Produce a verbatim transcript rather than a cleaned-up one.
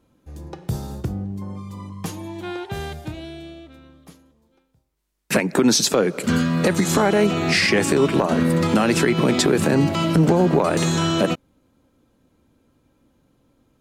Thank goodness it's folk. Every Friday, Sheffield Live, ninety-three point two F M and worldwide at